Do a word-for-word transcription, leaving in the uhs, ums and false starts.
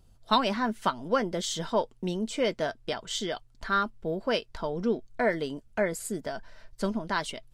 黄伟汉访问的时候明确的表示哦，他不会投入二零二四的总统大选。